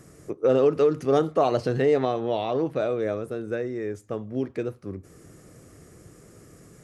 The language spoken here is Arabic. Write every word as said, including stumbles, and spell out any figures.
انا قلت قلت طرنطا علشان هي مع- معروفة قوي، يعني مثلا زي اسطنبول كده في تركيا.